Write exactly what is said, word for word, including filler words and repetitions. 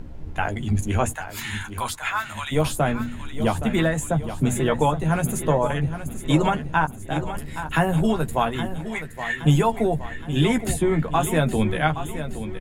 Tämä ihmiset vihasta, koska hän oli jossain jahtibileissä, missä joku otti hänestä storin ilman ääntä. Hänen huulet vaan liikkui. Niin joku lip-sync-asiantuntija